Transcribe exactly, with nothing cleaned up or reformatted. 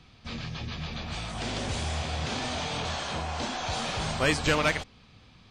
Ladies and gentlemen, I can